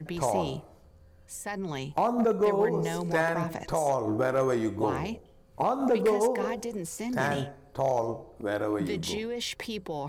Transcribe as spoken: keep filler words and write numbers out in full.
B C. Suddenly, on the go, there were no more prophets. Tall wherever you go. Why? On the because go, God didn't send any. Tall wherever you the go. Jewish people